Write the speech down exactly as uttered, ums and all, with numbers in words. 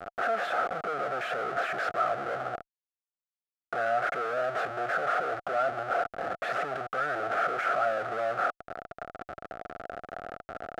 First, with other shades, she smiled at him. Thereafter, her answered me so full of gladness, she seemed to burn with the first fire of love.